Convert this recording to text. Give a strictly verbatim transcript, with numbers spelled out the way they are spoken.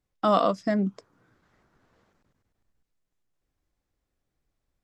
اه اه فهمت.